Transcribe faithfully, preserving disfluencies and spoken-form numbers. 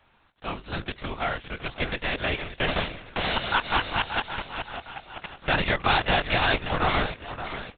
So it's a little bit too hard, so just give it that leg instead. Gotta hear about that guy.